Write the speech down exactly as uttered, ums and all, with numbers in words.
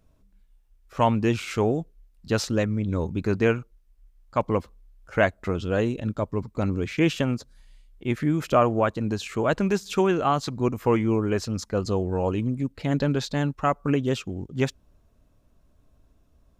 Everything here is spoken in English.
from this show, just let me know, because there are a couple of characters, right, and a couple of conversations. If you start watching this show, I think this show is also good for your listening skills overall. Even you can't understand properly, just just